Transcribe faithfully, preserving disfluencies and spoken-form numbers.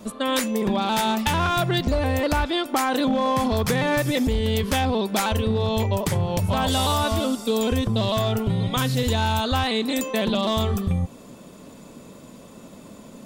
Understand me why every day la fi ń pariwo, oh baby mi fẹ́ ò gbariwo, oh oh oh. I love you torí tọrùn, má ṣe yà láì ní tẹ́lọ́rùn.